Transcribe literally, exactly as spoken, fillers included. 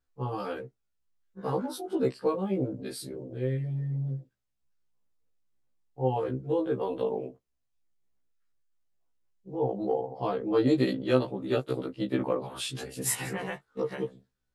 はい。あんま外で聞かないんですよね。はい。なんでなんだろう。まあまあ、はい。まあ家で嫌なこと、嫌ってこと聞いてるからかもしれないですけど。